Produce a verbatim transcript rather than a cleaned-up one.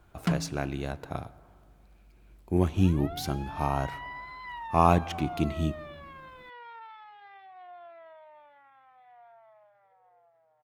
फैसला लिया था, वहीं उपसंहार आज के किन्हीं